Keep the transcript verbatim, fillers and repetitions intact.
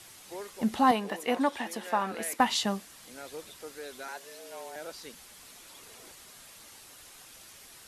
implying that Irno-Preto farm is special.